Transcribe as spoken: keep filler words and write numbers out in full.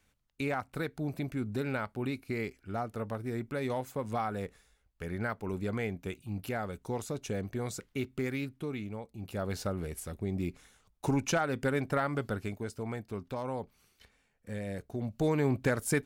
e ha tre punti in più del Napoli, che l'altra partita di playoff vale per il Napoli ovviamente in chiave corsa Champions e per il Torino in chiave salvezza, quindi cruciale per entrambe, perché in questo momento il Toro eh, compone un terzetto